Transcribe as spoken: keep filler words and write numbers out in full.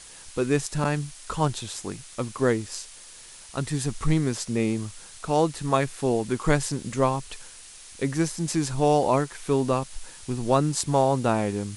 but this time consciously of grace. Unto supremest name, called to my full, the crescent dropped, existence's whole arc filled up with one small diadem,